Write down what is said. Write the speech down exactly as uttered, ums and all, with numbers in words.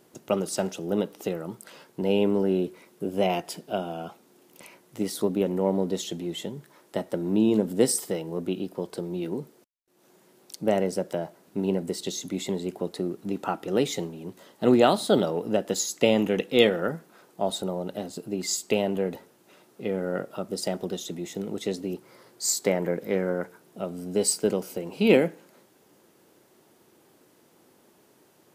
from the central limit theorem, namely that uh, this will be a normal distribution, that the mean of this thing will be equal to mu, that is, that the mean of this distribution is equal to the population mean, and we also know that the standard error, also known as the standard error of the sample distribution, which is the standard error of this little thing here,